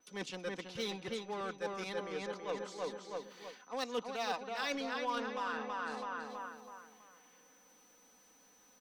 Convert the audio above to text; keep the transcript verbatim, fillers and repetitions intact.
mentioned that the king gets word that the enemy is close. I went and looked it up. ninety-one miles.